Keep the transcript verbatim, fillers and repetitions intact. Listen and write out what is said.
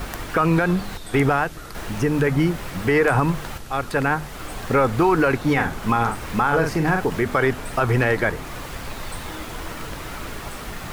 कंगन, रिवाज, जिंदगी, बेरहम, अर्चना र दो लड़कियां मा माला सिन्हा को विपरीत अभिनय गरे।